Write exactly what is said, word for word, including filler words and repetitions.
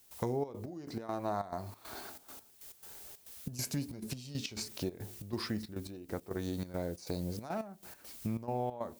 Вот, будет ли она действительно физически душить людей, которые ей не нравятся, я не знаю. Но